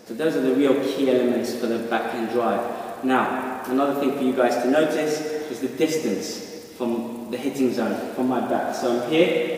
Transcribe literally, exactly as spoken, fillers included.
So those are the real key elements for the backhand drive. Now, another thing for you guys to notice is the distance from the hitting zone, from my back. So I'm here,